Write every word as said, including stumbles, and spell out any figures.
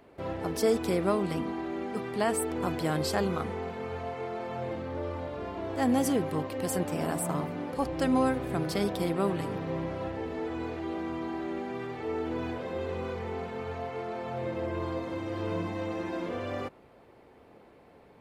av J K Rowling, uppläst av Björn Kjellman. Denna ljudbok presenteras av Pottermore från J K Rowling.